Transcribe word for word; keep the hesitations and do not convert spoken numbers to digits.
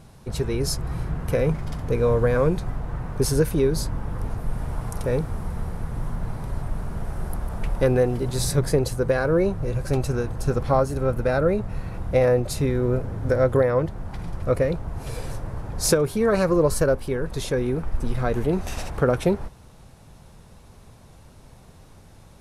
Each of these, okay, they go around. This is a fuse, okay, and then it just hooks into the battery. It hooks into the to the positive of the battery and to the uh, ground, okay. So here I have a little setup here to show you the hydrogen production.